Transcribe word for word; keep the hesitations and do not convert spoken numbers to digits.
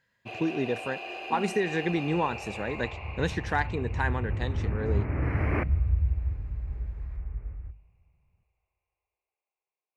completely different. Obviously, there's going to be nuances, right? Like, unless you're tracking the time under tension, really.